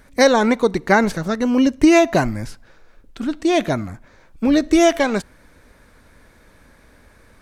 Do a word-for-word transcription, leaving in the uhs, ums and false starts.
Έλα Νίκο, τι κάνεις και αυτά, και μου λέει τι έκανες. Του λέω τι έκανα. Μου λέει τι έκανες.